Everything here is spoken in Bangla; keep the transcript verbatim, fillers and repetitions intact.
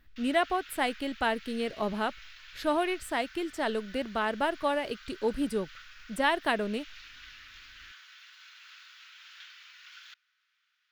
নিরাপদ সাইকেল পার্কিংয়ের অভাব শহরের সাইকেল চালকদের বারবার করা একটি অভিযোগ, যার কারণে